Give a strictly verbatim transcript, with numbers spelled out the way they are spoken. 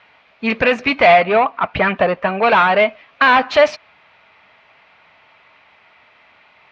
Il presbiterio, a pianta rettangolare, ha accesso